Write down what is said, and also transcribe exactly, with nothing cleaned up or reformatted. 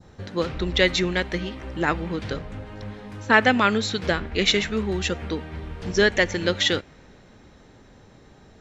तत्व तुमच्या जीवनातही लागू होतं. साधा माणूस सुद्धा यशस्वी होऊ शकतो जर त्याचं लक्ष